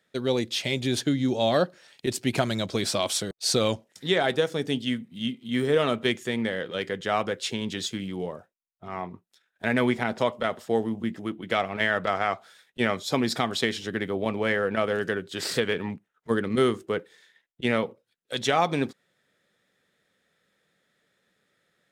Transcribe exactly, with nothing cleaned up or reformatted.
that really changes who you are, it's becoming a police officer. So yeah, I definitely think you you you hit on a big thing there, like a job that changes who you are. Um, and I know we kind of talked about before we we we got on air about how, you know, some of these conversations are going to go one way or another, they're going to just pivot and we're going to move. But, you know, a job in the